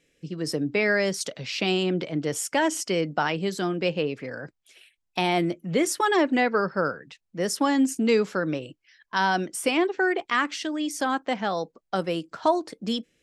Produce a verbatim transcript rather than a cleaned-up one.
He was embarrassed, ashamed, and disgusted by his own behavior. And this one I've never heard. This one's new for me. Um, Sandford actually sought the help of a cult deep